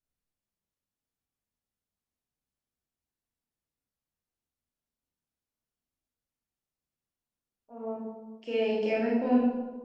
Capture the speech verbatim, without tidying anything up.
Ok, ¿qué me